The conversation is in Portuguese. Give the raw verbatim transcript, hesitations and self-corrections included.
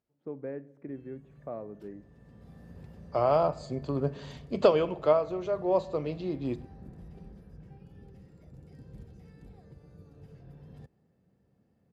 souber descrever, eu te falo daí. Ah, sim, tudo bem. Então, eu no caso, eu já gosto também de... de...